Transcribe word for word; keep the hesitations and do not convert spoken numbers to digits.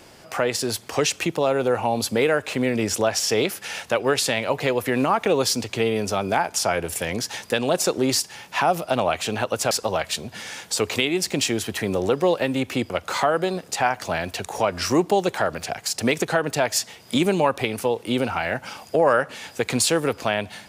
Prices pushed people out of their homes, made our communities less safe, that we're saying, okay, well, if you're not going to listen to Canadians on that side of things, then let's at least have an election. Let's have an election so Canadians can choose between the Liberal N D P, a carbon tax plan to quadruple the carbon tax, to make the carbon tax even more painful, even higher, or the Conservative plan